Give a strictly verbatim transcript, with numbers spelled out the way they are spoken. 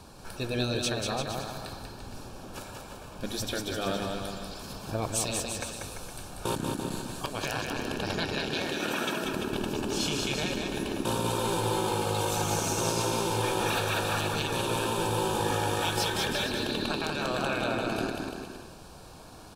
Did they really turn it on? I just turned it on. I don't see it. Oh my god. I don't know, I don't know.